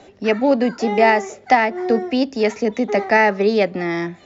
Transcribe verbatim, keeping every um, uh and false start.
Я буду тебя стать тупит, если ты такая вредная.